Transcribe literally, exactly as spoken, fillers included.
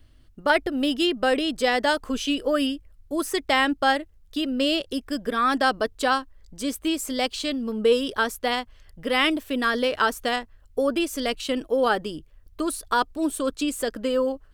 but मिगी बड़ी जैदा खुशी होई उस टैम पर कि में इक ग्रांऽ दा बच्चा जिसदी सलैक्शन मुंबई आस्तै ग्रैंड फिनाले आस्तै ओह्दी सलैक्शन होआ दी तुस आपूं सोची सकदे ओ